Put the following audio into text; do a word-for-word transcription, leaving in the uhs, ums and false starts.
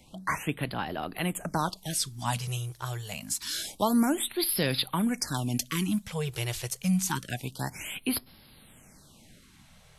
Africa Dialogue, and it's about us widening our lens. While most research on retirement and employee benefits in South Africa is